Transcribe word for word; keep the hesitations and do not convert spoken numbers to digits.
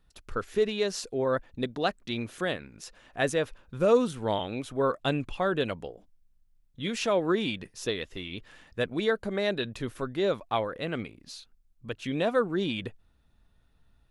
perfidious, or neglecting friends, as if those wrongs were unpardonable. You shall read, saith he, that we are commanded to forgive our enemies, but you never read,